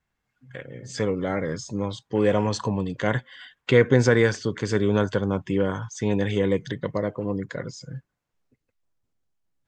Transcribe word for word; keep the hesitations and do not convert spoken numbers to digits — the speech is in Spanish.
eh, celulares nos pudiéramos comunicar, ¿qué pensarías tú que sería una alternativa sin energía eléctrica para comunicarse?